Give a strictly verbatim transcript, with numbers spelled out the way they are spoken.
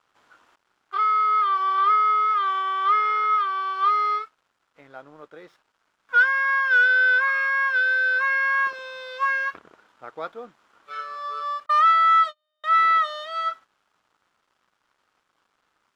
En la número tres. La cuatro.